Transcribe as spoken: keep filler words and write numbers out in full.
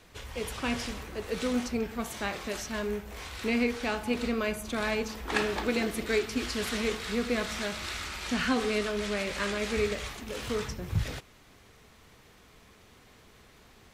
It's quite a, a daunting prospect, but um, you know, hopefully I'll take it in my stride. You know, William's a great teacher, so hopefully he'll be able to, to help me along the way, and I really look, look forward to it.